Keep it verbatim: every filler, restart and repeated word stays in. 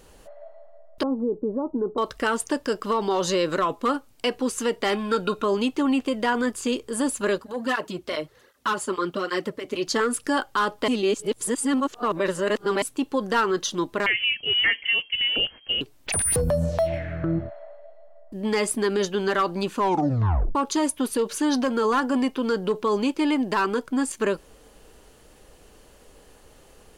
Този епизод на подкаста «Какво може Европа» е посветен на допълнителните данъци за свръхбогатите. Аз съм Антоанета Петричанска, а те ли се взема в образа на мести по данъчно право. Днес на международни форуми по-често се обсъжда налагането на допълнителен данък на свръх.